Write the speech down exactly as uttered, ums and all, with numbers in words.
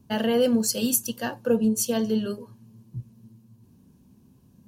La Rede Museística Provincial de Lugo.